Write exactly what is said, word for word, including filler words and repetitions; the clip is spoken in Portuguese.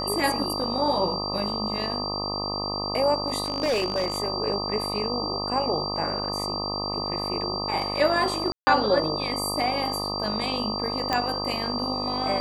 Você acostumou? Hoje em dia... Eu acostumei, mas eu, eu prefiro o calor, tá? Assim, eu prefiro... É, eu acho que o calor em excesso também, porque tava tendo uma... É.